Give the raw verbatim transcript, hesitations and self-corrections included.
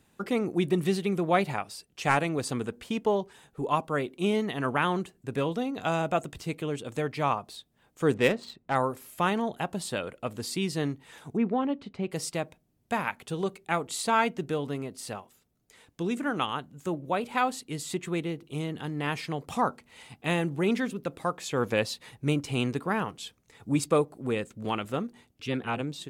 Working, we've been visiting the White House, chatting with some of the people who operate in and around the building uh, about the particulars of their jobs. For this, our final episode of the season, we wanted to take a step back to look outside the building itself. Believe it or not, the White House is situated in a national park, and rangers with the Park Service maintain the grounds. We spoke with one of them, Jim Adams,